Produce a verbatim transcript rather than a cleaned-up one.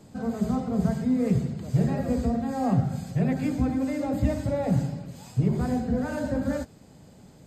Con nosotros aquí en este torneo, el equipo de Unido siempre, y para entregar este premio.